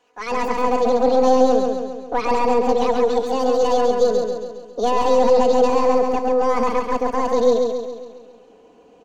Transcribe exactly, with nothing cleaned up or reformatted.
وعلى صحابته الغر الميامين وعلى من تبعهم بإحسان إلى يوم الدين. يا أيها الذين آمنوا اتقوا الله حق تقاته